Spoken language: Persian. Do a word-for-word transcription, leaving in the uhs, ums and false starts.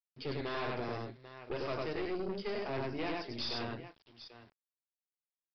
که مردن، به خاطر این که اذیت میشن.